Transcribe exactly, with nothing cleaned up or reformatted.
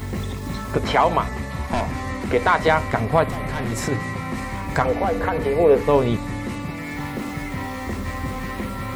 的条码，哦，给大家赶快看一次，赶快看节目的时候你。